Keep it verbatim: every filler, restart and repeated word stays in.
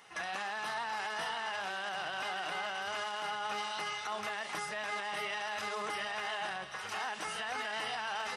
او مرحزمه يا لولاد مرحزمه يا